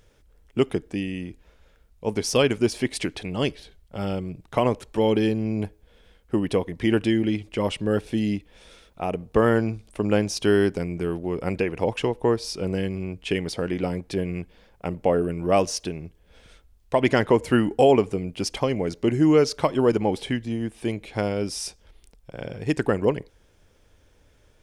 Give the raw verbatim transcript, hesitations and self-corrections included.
Look at the other side of this fixture tonight. Um, Connacht brought in, who are we talking? Peter Dooley, Josh Murphy, Adam Byrne from Leinster, then there was, and David Hawkshaw, of course, and then Seamus Hurley-Langton and Byron Ralston. Probably can't go through all of them just time-wise, but who has caught your eye the most? Who do you think has uh, hit the ground running?